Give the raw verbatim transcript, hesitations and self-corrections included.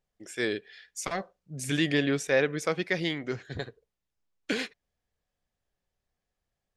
Você só desliga ali o cérebro e só fica rindo.